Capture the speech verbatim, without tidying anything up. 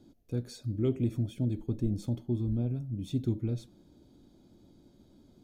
Tax bloque les fonctions des protéines centrosomales du cytoplasme.